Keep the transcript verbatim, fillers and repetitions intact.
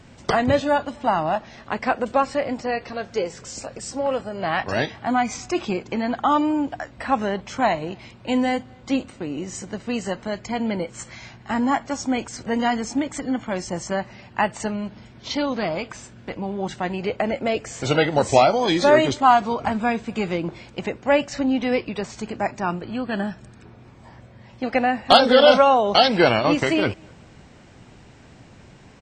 I measure out the flour, I cut the butter into kind of discs, slightly smaller than that, right. and I stick it in an uncovered tray in the deep freeze, the freezer, for ten minutes. And that just makes, then I just mix it in a processor, add some chilled eggs, a bit more water if I need it, and it makes... Does it make it more pliable? Easy, very just... pliable and very forgiving. If it breaks when you do it, you just stick it back down, but you're gonna... You're gonna... I'm gonna... roll. I'm gonna, okay, you see, good.